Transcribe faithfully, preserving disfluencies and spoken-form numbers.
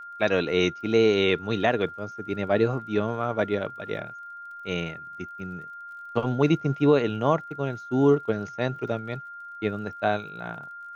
Claro, eh, Chile es muy largo, entonces tiene varios biomas, varias, varias, eh, distin- son muy distintivos el norte con el sur, con el centro también, que es donde está la,